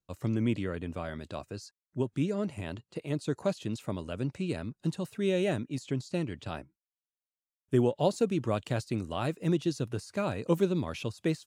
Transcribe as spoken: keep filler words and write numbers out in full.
from the Meteorite Environment Office will be on hand to answer questions from eleven p m until three a m Eastern Standard Time. They will also be broadcasting live images of the sky over the Marshall Space